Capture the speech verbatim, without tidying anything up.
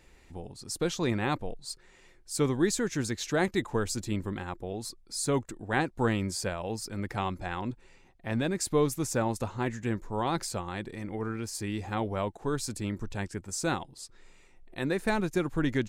especially in apples. So the researchers extracted quercetin from apples, soaked rat brain cells in the compound, and then exposed the cells to hydrogen peroxide in order to see how well quercetin protected the cells. And they found it did a pretty good